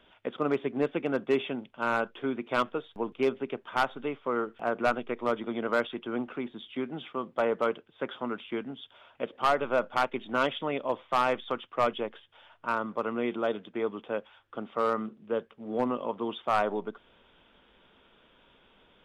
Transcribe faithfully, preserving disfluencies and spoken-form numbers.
It's going to be a significant addition uh, to the campus. It will give the capacity for Atlantic Technological University to increase the students for, by about six hundred students. It's part of a package nationally of five such projects, um, but I'm really delighted to be able to confirm that one of those five will be